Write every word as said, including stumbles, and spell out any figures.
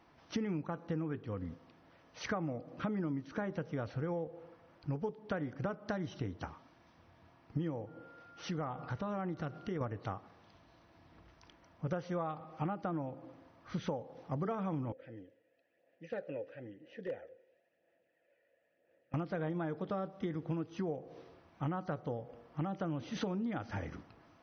地に向かって述べており、しかも神の御使いたちがそれを登ったり下ったりしていた。見よ、主が傍らに立って言われた。私はあなたの父祖アブラハムの神、イサクの神、主である。あなたが今横たわっているこの地をあなたとあなたの子孫に与える。